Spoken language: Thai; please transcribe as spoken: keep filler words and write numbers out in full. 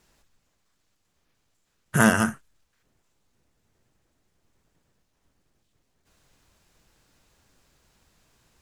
อ่าฮะ